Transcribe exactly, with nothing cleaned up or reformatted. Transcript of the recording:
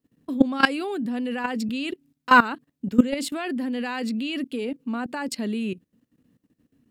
हुमायूँ धनराजगीर आ धुरेश्वर धनराजगीर के माता छलीह।